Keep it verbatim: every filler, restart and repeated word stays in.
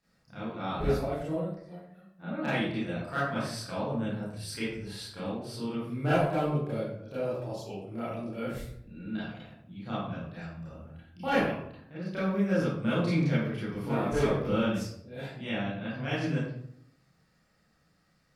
Oh wow. P S five controller? I don't know how you do that. Crack my skull and then have to escape the skull, sort of. Melt down the bone. I don't know if that's possible. Melt down the bone. No, you can't melt down bone. Why not? I just don't think there's a melting temperature before no, it starts burning. Yeah. yeah, imagine that.